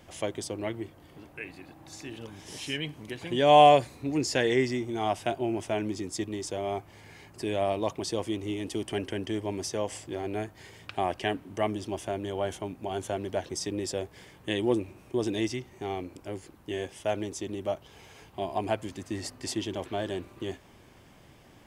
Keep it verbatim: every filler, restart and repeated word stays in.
focus on rugby. Was it an easy decision, I'm assuming, I'm guessing? Yeah, I wouldn't say easy. You know, all my family's in Sydney, so uh, to uh, lock myself in here until twenty twenty-two by myself, you know, I know. Uh, Camp Brumby's my family away from my own family back in Sydney, so yeah, it wasn't it wasn't easy. Um, I've, yeah, family in Sydney, but uh, I'm happy with the decision I've made, and yeah.